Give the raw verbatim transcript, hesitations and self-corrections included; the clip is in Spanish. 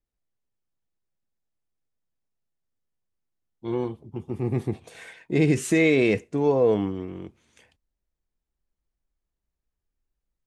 Mm. Y sí, estuvo. mm,